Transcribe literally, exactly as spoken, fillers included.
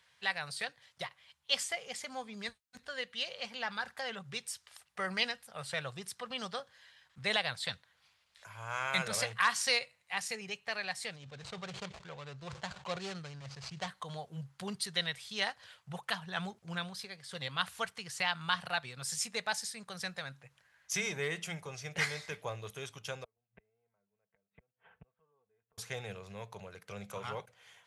la canción, ya, ese, ese movimiento de pie es la marca de los beats per minute, o sea, los beats por minuto de la canción. Ah, entonces hace, hace directa relación, y por eso, por ejemplo, cuando tú estás corriendo y necesitas como un punch de energía, buscas la, una música que suene más fuerte y que sea más rápido. No sé si te pasa eso inconscientemente. Sí, de hecho, inconscientemente cuando estoy escuchando alguna canción, no solo de estos géneros, ¿no? Como electrónica o rock,